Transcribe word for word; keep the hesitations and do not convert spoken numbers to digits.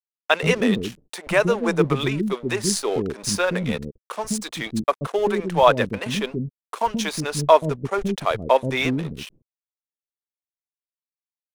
An image, together with a belief of this sort concerning it, constitutes, according to our definition, consciousness of the prototype of the image.